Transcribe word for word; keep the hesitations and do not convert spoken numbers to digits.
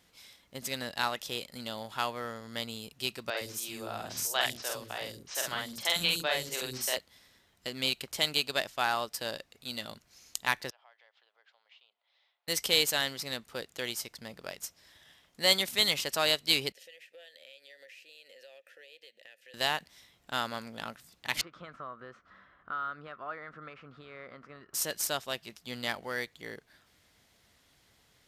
it's gonna allocate, you know, however many gigabytes you uh, select. So if I set mine to ten gigabytes, it would set, it make a ten gigabyte file to, you know, act as a hard drive for the virtual machine. In this case, I'm just gonna put thirty-six megabytes. And then you're finished. That's all you have to do. Hit the finish button, and your machine is all created. After that, um, I'm gonna actually cancel all this. Um, you have all your information here, and it's gonna set stuff like your network, your